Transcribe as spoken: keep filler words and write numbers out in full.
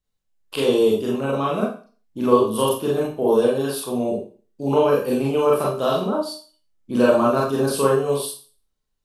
que tiene una hermana y los dos tienen poderes como uno, ve- el niño ve fantasmas y la hermana tiene sueños